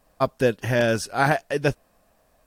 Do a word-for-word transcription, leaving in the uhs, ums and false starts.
up that has I the